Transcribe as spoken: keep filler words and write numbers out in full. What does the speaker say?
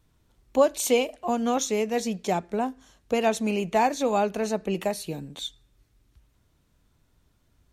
Pot ser o no ser desitjable per als militars o altres aplicacions.